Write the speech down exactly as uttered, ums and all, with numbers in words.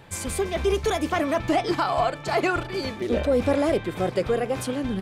Sogno addirittura di fare una bella orgia, è orribile. Puoi parlare più forte, quel ragazzo là non